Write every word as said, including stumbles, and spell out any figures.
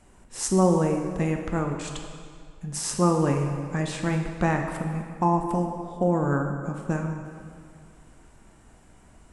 Slowly they approached, and slowly I shrank back from the awful horror of them.